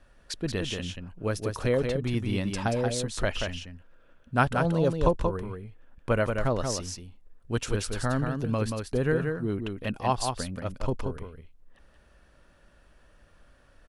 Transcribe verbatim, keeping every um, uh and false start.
expedition was declared to be the entire suppression, not only of popery, but of prelacy, which was termed the most bitter root and offspring of popery.